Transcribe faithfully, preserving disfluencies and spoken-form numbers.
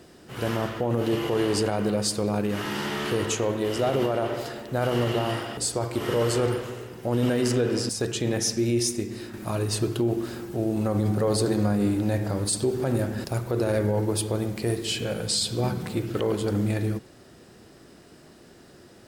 prema ponudi koju je izradila stolarija Keć ovdje iz Daruvara. Naravno da svaki prozor, oni na izgled se čine svi isti, ali su tu u mnogim prozorima i neka odstupanja, tako da evo gospodin Keć svaki prozor mjerio.